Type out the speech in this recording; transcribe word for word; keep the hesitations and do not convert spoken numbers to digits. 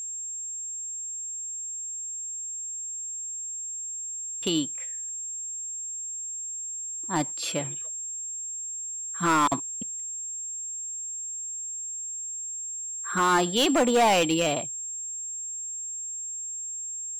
ठीक। अच्छा। हाँ। हाँ, ये बढ़िया आइडिया है।